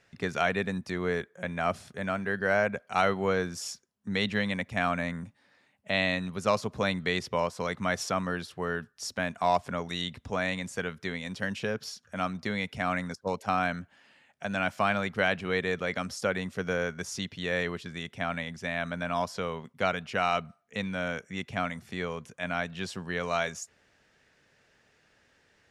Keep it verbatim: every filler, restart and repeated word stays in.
because I didn't do it enough in undergrad. I was majoring in accounting and was also playing baseball. So like my summers were spent off in a league playing instead of doing internships. And I'm doing accounting this whole time. And then I finally graduated. Like I'm studying for the the C P A, which is the accounting exam, and then also got a job in the, the accounting field. And I just realized